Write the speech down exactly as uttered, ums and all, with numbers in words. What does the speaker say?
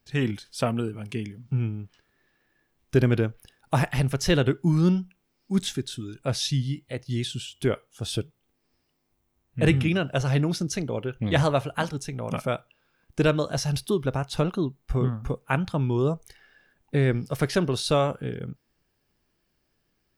helt samlet evangelium. Mm. Det er det med det. Og han, han fortæller det uden utvetydigt at sige, at Jesus dør for synd. Mm. Er det grineren? Altså har I nogensinde tænkt over det? Mm. Jeg havde i hvert fald aldrig tænkt over Nej. det før. Det der med, altså hans død bliver bare tolket på, mm. på andre måder. Øhm, og for eksempel så, øh,